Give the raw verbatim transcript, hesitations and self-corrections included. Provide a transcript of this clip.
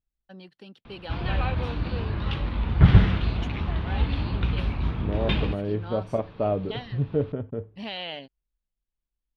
Amigo tem que pegar um Nossa, mas nossa, afastado. É. é.